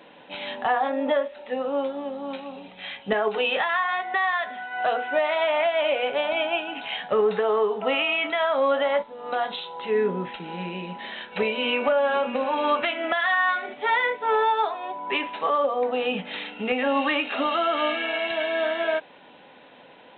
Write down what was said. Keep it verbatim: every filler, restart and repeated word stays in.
understood. Now we are not afraid, although we know there's much to fear. We were moving mountains long before we knew we could.